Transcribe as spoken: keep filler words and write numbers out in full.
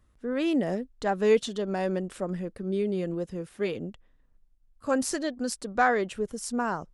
Verena, diverted a moment from her communion with her friend, considered Mister Burrage with a smile.